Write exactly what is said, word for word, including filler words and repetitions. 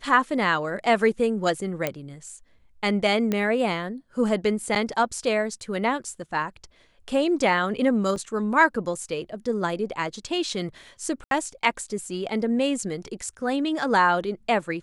half an hour, everything was in readiness. And then Mary Ann, who had been sent upstairs to announce the fact, came down in a most remarkable state of delighted agitation, suppressed ecstasy, and amazement, exclaiming aloud in every